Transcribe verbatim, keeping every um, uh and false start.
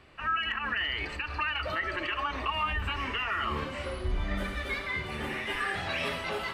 Hooray, hooray! Step right up, ladies and gentlemen, boys and girls.